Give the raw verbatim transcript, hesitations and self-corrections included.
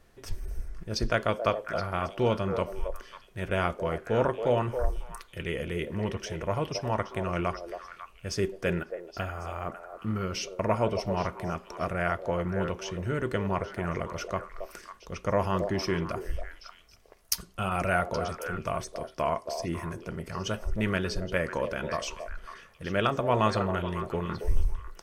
ja sitä kautta ää, tuotanto niin reagoi korkoon, eli, eli muutoksiin rahoitusmarkkinoilla, ja sitten ää, myös rahoitusmarkkinat reagoi muutoksiin hyödykemarkkinoilla, koska, koska rahan kysyntä ää, reagoi sitten taas tota, siihen, että mikä on se nimellisen P K T:n taso. Eli meillä on tavallaan semmoinen niin kuin